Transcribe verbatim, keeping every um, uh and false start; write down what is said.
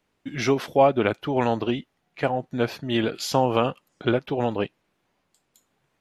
Rue Geoffroy de la Tour Landry, quarante-neuf mille cent vingt La Tour-Landry